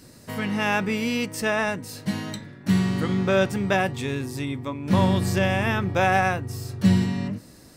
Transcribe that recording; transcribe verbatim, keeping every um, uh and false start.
Different habitats, from birds and badgers, even moles and bats.